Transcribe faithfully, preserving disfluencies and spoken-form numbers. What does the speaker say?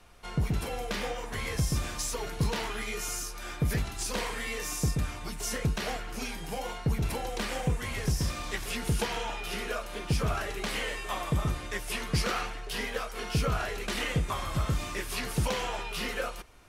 We born warriors, so glorious, victorious. We take what we want, we born warriors. If you fall, get up and try it again. Uh-huh. If you drop, get up and try it again. Uh-huh. If you fall, get up.